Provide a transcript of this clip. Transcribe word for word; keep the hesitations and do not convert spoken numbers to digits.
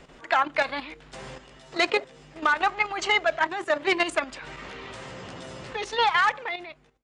काम कर रहे हैं, लेकिन मानव ने मुझे बताना जरूरी नहीं समझा। पिछले आठ महीने